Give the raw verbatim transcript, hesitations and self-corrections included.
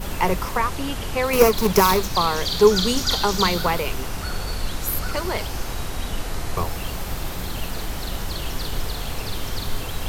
at a crappy karaoke dive bar the week of my wedding. Spill it. Oh.